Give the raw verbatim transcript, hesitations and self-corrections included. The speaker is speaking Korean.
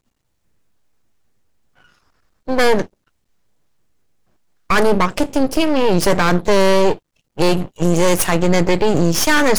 근데 아니 마케팅 팀이 이제 나한테 얘- 이제 자기네들이 이 시안을